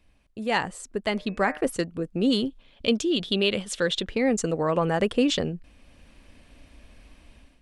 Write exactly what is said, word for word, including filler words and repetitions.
Yes, but then he breakfasted with me. Indeed, he made it his first appearance in the world on that occasion.